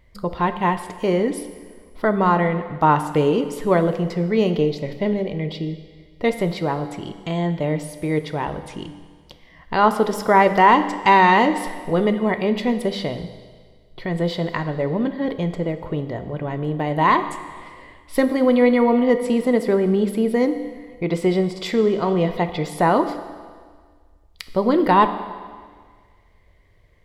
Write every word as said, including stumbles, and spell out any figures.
School podcast is for modern boss babes who are looking to re-engage their feminine energy, their sensuality, and their spirituality. I also describe that as women who are in transition, transition out of their womanhood into their queendom. What do I mean by that? Simply, when you're in your womanhood season, it's really me season. Your decisions truly only affect yourself. But when God